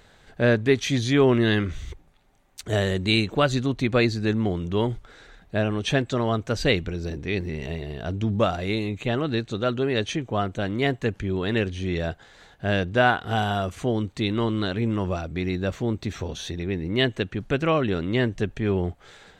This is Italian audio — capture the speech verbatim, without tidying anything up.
eh, decisione eh, di quasi tutti i paesi del mondo, erano centonovantasei presenti, quindi, eh, a Dubai, che hanno detto dal duemilacinquanta niente più energia eh, da uh, fonti non rinnovabili, da fonti fossili, quindi niente più petrolio, niente più